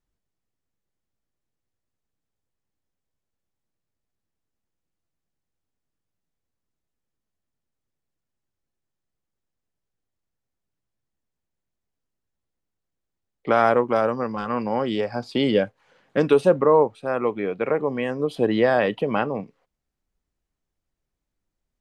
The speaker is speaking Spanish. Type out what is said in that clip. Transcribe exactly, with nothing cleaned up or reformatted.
Claro, claro, mi hermano, no, y es así ya. Entonces, bro, o sea, lo que yo te recomiendo sería, eche mano,